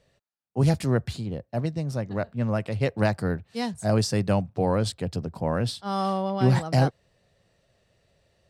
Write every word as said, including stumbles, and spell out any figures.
we have to repeat it. Everything's like, rep, you know, like a hit record. Yes. I always say, don't bore us, get to the chorus. Oh, you I love ha- that.